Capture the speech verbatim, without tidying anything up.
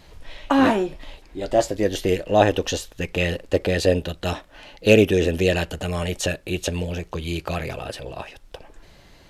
Ai. Ja, ja tästä tietysti lahjoituksesta tekee, tekee sen tota, erityisen vielä, että tämä on itse, itse muusikko J. Karjalaisen lahjoittama.